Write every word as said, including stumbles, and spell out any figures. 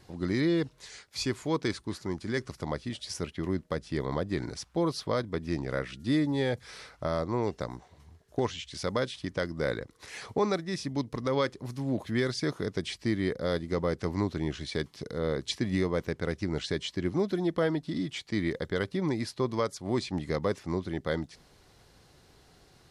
В галерее все фото искусственный интеллект автоматически сортирует по темам. Отдельно спорт, свадьба, день рождения, а, ну, там... кошечки, собачки и так далее. Honor десять будут продавать в двух версиях. Это четыре гигабайта внутренней, шестьдесят, четыре гигабайта оперативной, шестьдесят четыре внутренней памяти и четыре оперативной и сто двадцать восемь гигабайт внутренней памяти.